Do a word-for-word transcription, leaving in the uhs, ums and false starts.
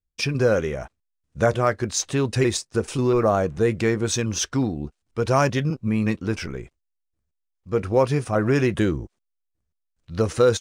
mentioned earlier, that I could still taste the fluoride they gave us in school, but I didn't mean it literally. But what if I really do? The first